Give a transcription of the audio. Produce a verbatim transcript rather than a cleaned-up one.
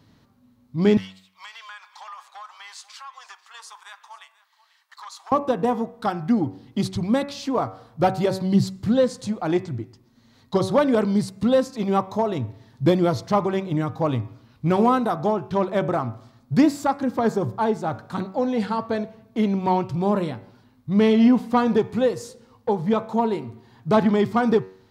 Many, many men called of God may struggle in the place of their calling. Because what the devil can do is to make sure that he has misplaced you a little bit. Because when you are misplaced in your calling, then you are struggling in your calling. No wonder God told Abraham, this sacrifice of Isaac can only happen in Mount Moriah. May you find the place of your calling, that you may find the